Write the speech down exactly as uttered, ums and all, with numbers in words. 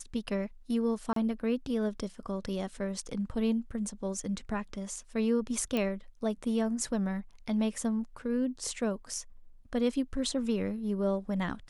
Speaker, you will find a great deal of difficulty at first in putting principles into practice, for you will be scared, like the young swimmer, and make some crude strokes, but if you persevere, you will win out.